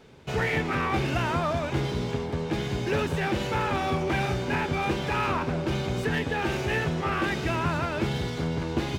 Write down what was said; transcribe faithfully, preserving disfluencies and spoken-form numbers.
Scream out loud, Lucifer will never die. Satan is my God.